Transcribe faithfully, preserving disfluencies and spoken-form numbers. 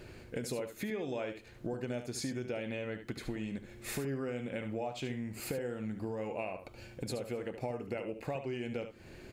And so I feel like we're going to have to see the dynamic between Frieren and watching Farron grow up. And so I feel like a part of that will probably end up